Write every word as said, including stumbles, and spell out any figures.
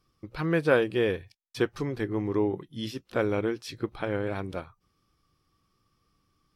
판매자에게 제품 대금으로 이십 달러를 지급하여야 한다.